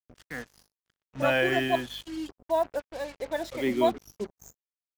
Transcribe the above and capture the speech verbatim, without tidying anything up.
Esquece. Mas... Pop, agora esquece.